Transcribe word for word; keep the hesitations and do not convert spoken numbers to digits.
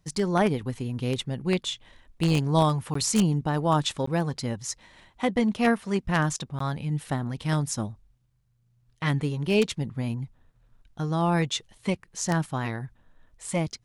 was delighted with the engagement which, being long foreseen by watchful relatives, had been carefully passed upon in family council. And the engagement ring, a large, thick sapphire, set